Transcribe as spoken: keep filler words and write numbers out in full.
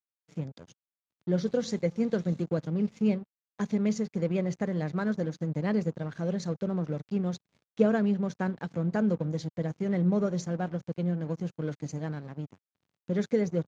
trescientos. Los otros setecientos veinticuatro mil cien hace meses que debían estar en las manos de los centenares de trabajadores autónomos lorquinos que ahora mismo están afrontando con desesperación el modo de salvar los pequeños negocios por los que se ganan la vida. Pero es que desde